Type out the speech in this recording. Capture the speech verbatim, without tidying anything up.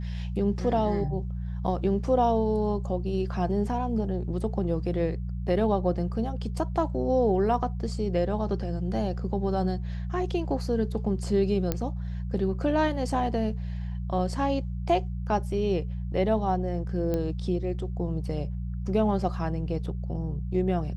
음음. 융프라우 어 융프라우 거기 가는 사람들은 무조건 여기를 내려가거든. 그냥 기차 타고 올라갔듯이 내려가도 되는데 그거보다는 하이킹 코스를 쪼끔 즐기면서 그리고 클라이네 샤이데 어 샤이텍까지 내려가는 그 길을 쪼끔 이제 구경하면서 가는 게 쪼끔 유명해.